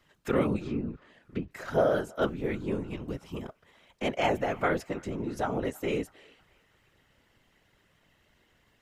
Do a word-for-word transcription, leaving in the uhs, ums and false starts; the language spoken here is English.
through you because of your union with him. And as that verse continues on, it says,